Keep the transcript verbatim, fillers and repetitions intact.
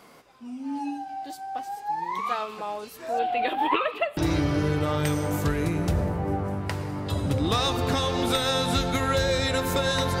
Hmm. Terus pas kita mau sepuluh tiga puluh love comes as a great offense.